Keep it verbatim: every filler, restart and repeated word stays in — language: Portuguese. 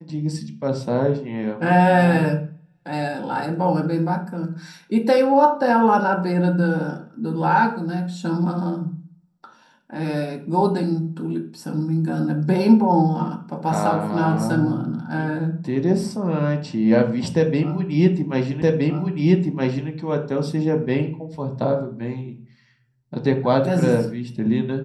Diga-se de passagem, é muito bom. É, é, lá é bom, é bem bacana. E tem um hotel lá na beira da, do lago, né, que chama é, Golden Tulip, se eu não me engano. É bem bom lá para passar o final de Ah, semana. interessante. E a vista é bem bonita, imagino, é bem bonita. Imagino que o hotel seja bem confortável, bem adequado para a É, vista ali, né?